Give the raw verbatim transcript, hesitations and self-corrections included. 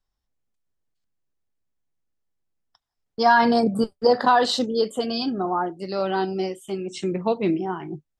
Yani dile karşı bir yeteneğin mi var? Dil öğrenme senin için bir hobi mi yani?